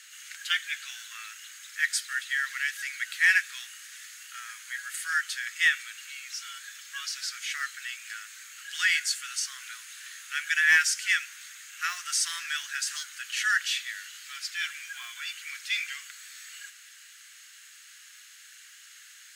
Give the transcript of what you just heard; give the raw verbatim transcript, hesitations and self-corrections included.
technical uh, expert here. When anything mechanical, uh, we refer to him, and he's uh, in the process of sharpening uh, the blades for the sawmill. And I'm going to ask him how the sawmill has helped the church here.